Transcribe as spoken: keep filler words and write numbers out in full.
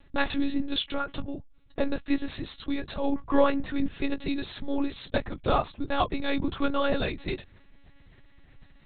Matter is indestructible, and the physicists, we are told, grind to infinity the smallest speck of dust without being able to annihilate it.